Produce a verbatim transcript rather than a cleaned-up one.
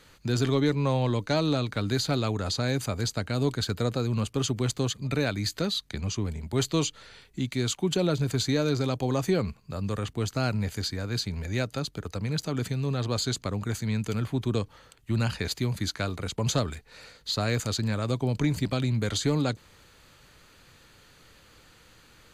Desde el Gobierno local, la alcaldesa Laura Sáez ha destacado que se trata de unos presupuestos realistas, que no suben impuestos y que escuchan las necesidades de la población, dando respuesta a necesidades inmediatas, pero también estableciendo unas bases para un crecimiento en el futuro y una gestión fiscal responsable. Sáez ha señalado como principal inversión la